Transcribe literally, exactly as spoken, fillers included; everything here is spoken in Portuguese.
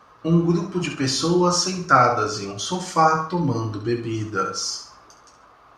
Um grupo de pessoas sentadas em um sofá tomando bebidas.